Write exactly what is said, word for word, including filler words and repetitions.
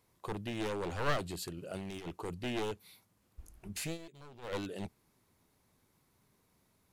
الكردية والهواجس الأمنية الكردية في موضوع